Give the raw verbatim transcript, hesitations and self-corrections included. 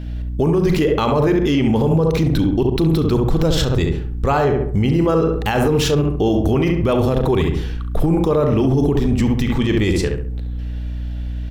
অন্যদিকে আমাদের এই মোহাম্মদ কিন্তু অত্যন্ত দক্ষতার সাথে প্রায় মিনিমাল অ্যাজাম্পশন ও গণিত ব্যবহার করে খুন করার লৌহ কঠিন যুক্তি খুঁজে পেয়েছেন।